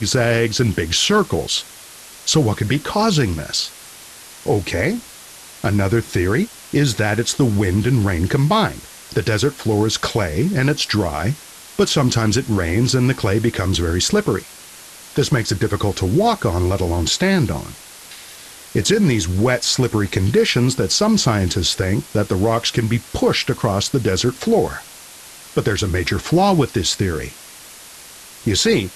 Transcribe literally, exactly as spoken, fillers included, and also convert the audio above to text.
zigzags and big circles. So what could be causing this? Okay. Another theory is that it's the wind and rain combined. The desert floor is clay and it's dry, but sometimes it rains and the clay becomes very slippery. This makes it difficult to walk on, let alone stand on. It's in these wet, slippery conditions that some scientists think that the rocks can be pushed across the desert floor. But there's a major flaw with this theory. You see,